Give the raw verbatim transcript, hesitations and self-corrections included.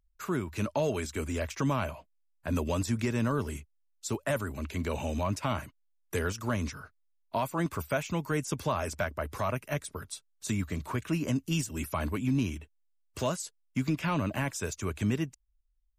Crew can always go the extra mile, and the ones who get in early so everyone can go home on time. There's Grainger, offering professional-grade supplies backed by product experts so you can quickly and easily find what you need. Plus, you can count on access to a committed